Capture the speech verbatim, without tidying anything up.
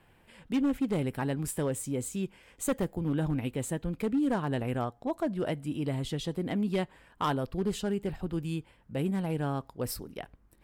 بما في ذلك على المستوى السياسي ستكون له انعكاسات كبيرة على العراق، وقد يؤدي إلى هشاشة أمنية على طول الشريط الحدودي بين العراق وسوريا.